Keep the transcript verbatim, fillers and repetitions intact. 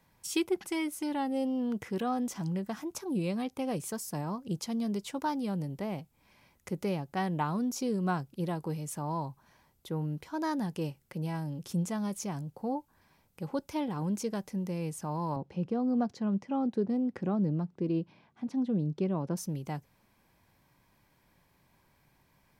시드 재즈라는 그런 장르가 한창 유행할 때가 있었어요. 이천 년대 초반이었는데 그때 약간 라운지 음악이라고 해서 좀 편안하게 그냥 긴장하지 않고 호텔 라운지 같은 데에서 배경음악처럼 틀어두는 그런 음악들이 한창 좀 인기를 얻었습니다.